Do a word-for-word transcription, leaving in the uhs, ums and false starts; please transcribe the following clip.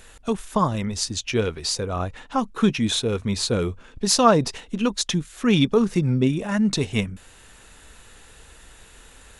"Oh, fie, Missus Jervis," said I. "How could you serve me so? Besides, it looks too free both in me and to him."